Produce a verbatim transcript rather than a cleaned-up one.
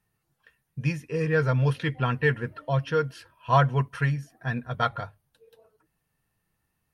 These areas are mostly planted with orchards, hardwood trees and abaca.